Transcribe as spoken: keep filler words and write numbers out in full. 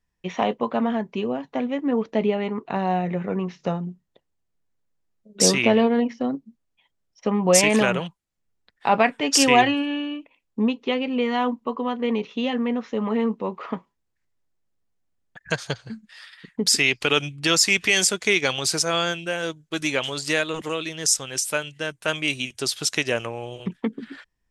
esa época más antigua, tal vez me gustaría ver a los Rolling Stones. ¿Te gustan Sí, los Rolling Stones? Son sí, buenos. claro. Aparte que Sí, igual Mick Jagger le da un poco más de energía, al menos se mueve un poco. sí, pero yo sí pienso que, digamos, esa banda, pues digamos, ya los Rolling Stones están ta- tan viejitos, pues que ya no.